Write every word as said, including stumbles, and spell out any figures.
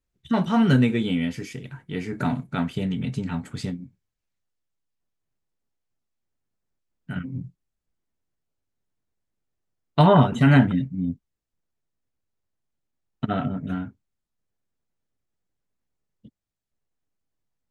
胖胖的那个演员是谁呀？也是港港片里面经常出现的。嗯，哦，枪战片，嗯嗯嗯嗯，